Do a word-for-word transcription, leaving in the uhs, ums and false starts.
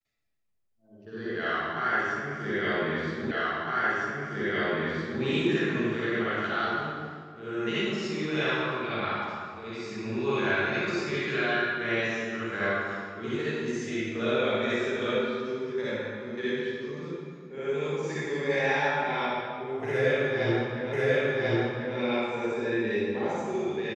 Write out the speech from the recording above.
Que legal. Ah, isso é muito legal mesmo. Ah, isso é muito legal mesmo. O Inter, quando foi rebaixado, hã, nem conseguiu ganhar o campeonato. Ficou em segundo lugar, nem conseguiu tirar ganhar esse troféu. O Inter que se clama vencedor de tudo, cara, por teve de tudo, hã, não conseguiu ganhar a o primeiro lugar no campeonato da Série B. Mas tudo bem.